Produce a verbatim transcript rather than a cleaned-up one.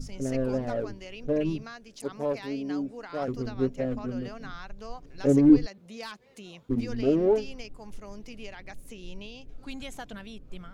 in seconda, quando eri in prima, diciamo che hai inaugurato davanti a Polo Leonardo la sequela di atti violenti nei confronti di ragazzini. Quindi è stata una vittima?